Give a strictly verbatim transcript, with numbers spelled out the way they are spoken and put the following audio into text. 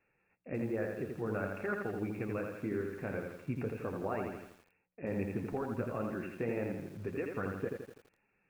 And yet, if we're not careful, we can let fears kind of keep us from life. And it's important to understand the difference.